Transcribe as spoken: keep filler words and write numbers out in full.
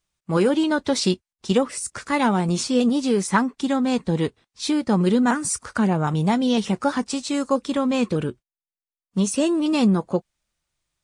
最寄りの都市、キロフスクからは西へ にじゅうさんキロメートル、州都ムルマンスクからは南へ ひゃくはちじゅうごキロメートル。にせんにねんの国